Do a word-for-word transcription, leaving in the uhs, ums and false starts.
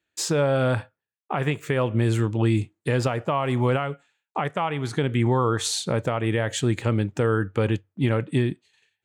uh, I think failed miserably as I thought he would. I I thought he was going to be worse. I thought he'd actually come in third, but it you know it